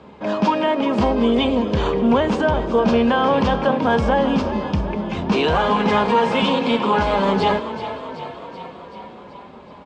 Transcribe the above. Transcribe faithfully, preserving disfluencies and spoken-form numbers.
Unanivumilia mwenzako mimi naona kama zaidi, ila unavyozidi kulala njaa